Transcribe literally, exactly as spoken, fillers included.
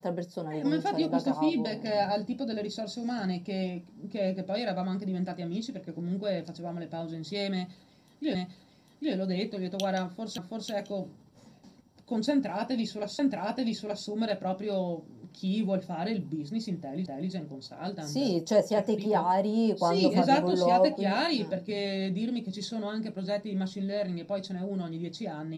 Altra persona eh, ma infatti io questo capo. feedback al tipo delle risorse umane che, che, che poi eravamo anche diventati amici perché comunque facevamo le pause insieme, io, io l'ho detto, gli ho detto guarda forse, forse ecco concentratevi sulla centratevi sull'assumere proprio chi vuol fare il business intelligent consultant. Sì, cioè siate chiari quando sì, fate esatto, siate chiari, eh. perché dirmi che ci sono anche progetti di machine learning e poi ce n'è uno ogni dieci anni